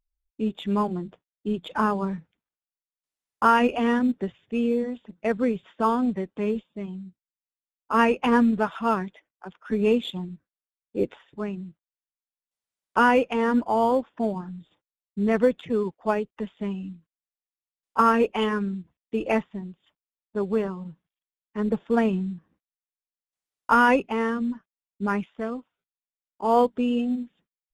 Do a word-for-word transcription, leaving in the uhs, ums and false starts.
each moment, each hour. I am the spheres, every song that they sing. I am the heart of creation, its swing. I am all forms, never two quite the same. I am the essence, the will, and the flame. I am myself, all beings,